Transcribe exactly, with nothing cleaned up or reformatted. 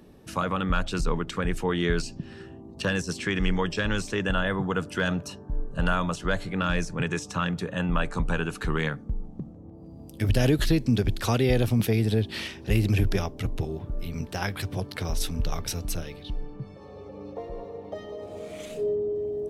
five hundred matches over twenty-four years. Tennis has treated me more generously than I ever would have dreamt, and now I must recognize when it is time to end my competitive career. Über diesen Rücktritt und über die Karriere von Federer reden wir heute bei «Apropos» im täglichen Podcast vom Tagesanzeiger.